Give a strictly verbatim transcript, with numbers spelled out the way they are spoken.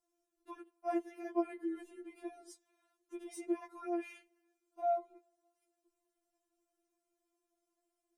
But I think I want to agree with you because the D C backlash, um,